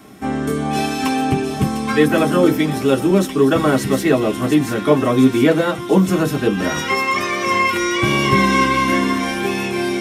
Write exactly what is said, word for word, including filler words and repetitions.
Des de les nou i fins les dues, programa especial dels matins de Com Ràdio, diada onze de setembre.